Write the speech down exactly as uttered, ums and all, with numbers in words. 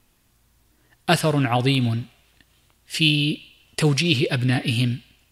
أثر عظيم في توجيه أبنائهم